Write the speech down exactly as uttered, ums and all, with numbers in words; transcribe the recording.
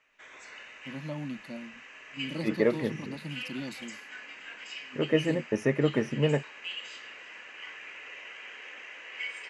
Pero es la única. El Sí, resto creo todos que son personajes misteriosos. creo que ese N P C creo que sí me la